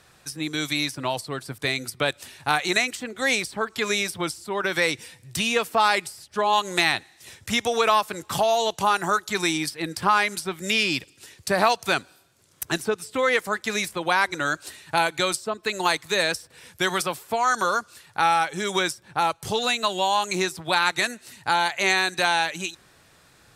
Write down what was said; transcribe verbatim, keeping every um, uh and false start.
Disney movies and all sorts of things. But uh, in ancient Greece, Hercules was sort of a deified strongman. People would often call upon Hercules in times of need to help them. And so the story of Hercules the Wagoner uh, goes something like this. There was a farmer uh, who was uh, pulling along his wagon, uh, and uh, he...